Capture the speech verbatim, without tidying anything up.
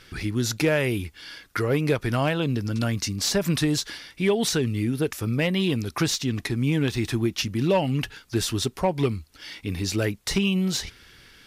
He was gay. Growing up in Ireland in the nineteen seventies, he also knew that for many in the Christian community to which he belonged, this was a problem. In his late teens,